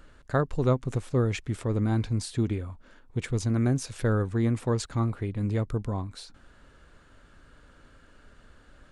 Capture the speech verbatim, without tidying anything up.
The car pulled up with a flourish before the Manton studio, which was an immense affair of reinforced concrete in the Upper Bronx.